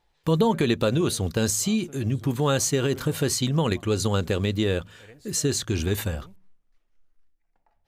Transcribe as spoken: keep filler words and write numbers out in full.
Pendant que les panneaux sont ainsi, nous pouvons insérer très facilement les cloisons intermédiaires. C'est ce que je vais faire.